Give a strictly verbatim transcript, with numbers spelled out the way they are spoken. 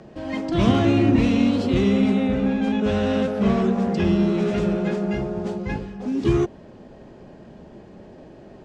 Treu mich immer von dir.